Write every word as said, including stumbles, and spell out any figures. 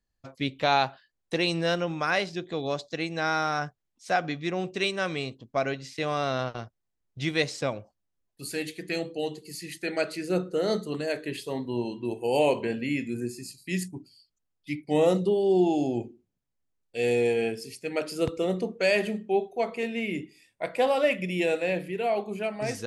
ficar treinando mais do que eu gosto de treinar, sabe? Virou um treinamento, parou de ser uma diversão. Tu sente que tem um ponto que sistematiza tanto, né, a questão do, do hobby ali, do exercício físico, que quando é, sistematiza tanto, perde um pouco aquele, aquela alegria, né? Vira algo já mais